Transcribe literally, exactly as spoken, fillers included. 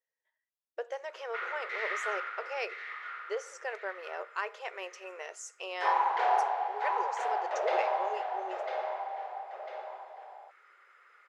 But then there came a point where it was like, okay, this is going to burn me out. I can't maintain this. And we're going to lose some of the joy when we, when we